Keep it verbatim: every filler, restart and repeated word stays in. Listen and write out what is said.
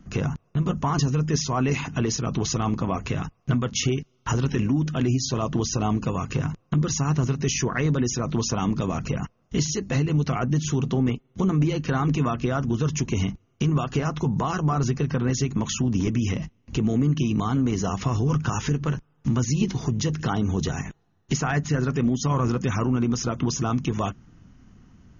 वाक़या। नंबर पांच हजरत सालेह अलैहिस्सलाम का वाक़या। नंबर छह हजरत लूत अलैहिस्सलाम का वाक़या। नंबर सात हजरत शुआइब अलैहिस्सलाम का वाक़या। इससे पहले मुतअद्दिद सूरतों में उन अंबिया किराम के वाक़यात गुजर चुके हैं। इन वाक़यात को बार बार जिक्र करने से एक मकसूद ये भी है कि मोमिन के ईमान में इजाफा हो और काफिर पर मजीद हुज्जत कायम हो जाए। इस आयत से हजरत मूसा और हजरत हारून अलैहिस्सलाम के वाक़